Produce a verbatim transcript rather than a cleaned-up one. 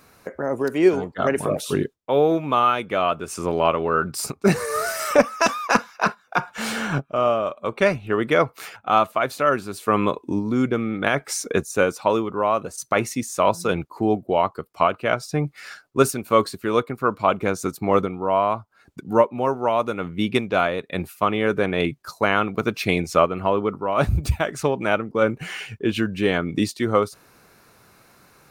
uh, review. Ready for us? For you. Oh my God, this is a lot of words. uh, okay, here we go. Uh, five stars is from Ludomex. It says, Hollywood Raw, the spicy salsa and cool guac of podcasting. Listen, folks, if you're looking for a podcast that's more than raw, raw, more raw than a vegan diet and funnier than a clown with a chainsaw, then Hollywood Raw and Dax Holt and Adam Glenn is your jam. These two hosts